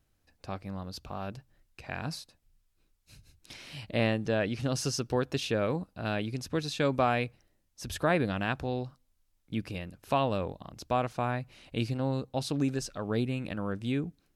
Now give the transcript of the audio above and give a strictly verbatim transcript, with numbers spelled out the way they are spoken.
Talking Llamas Podcast. And uh, you can also support the show. Uh, you can support the show by subscribing on Apple. You can follow on Spotify. And you can also leave us a rating and a review.